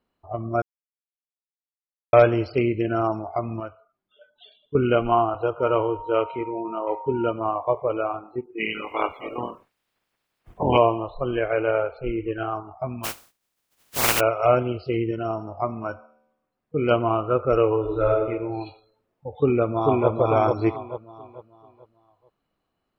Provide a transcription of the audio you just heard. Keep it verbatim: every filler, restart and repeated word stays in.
محمد آل سيدنا محمد كلما ذكره الذاكرون وكلما غفل عن ذكره الغافلون اللهم صل على سيدنا محمد وعلى آل سيدنا محمد كلما ذكره الذاكرون وكلما غفل عن ذكره.